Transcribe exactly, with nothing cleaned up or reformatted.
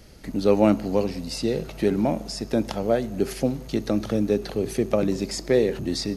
Nous avons un pouvoir judiciaire. Actuellement, c'est un travail de fond qui est en train d'être fait par les experts de ces